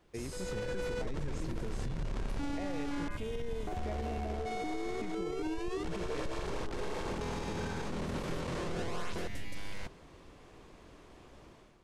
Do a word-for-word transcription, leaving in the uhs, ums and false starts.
É isso assim, é mais restrito assim. É, porque cara, tipo.